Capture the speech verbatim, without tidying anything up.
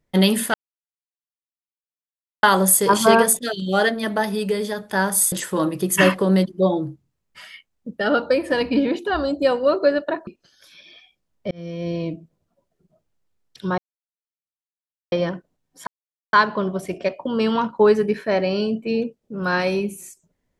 Nem fala, "Cê- chega Tava, essa hora, minha barriga já tá de fome. O que que você vai comer de bom? tava pensando aqui justamente em alguma coisa para sabe quando você quer comer uma coisa diferente, mas